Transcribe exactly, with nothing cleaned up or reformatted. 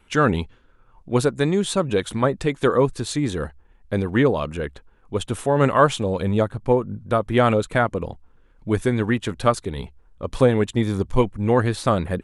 journey was that the new subjects might take their oath to Caesar, and the real object was to form an arsenal in Jacopo da Piano's capital, within the reach of Tuscany, a plan which neither the Pope nor his son had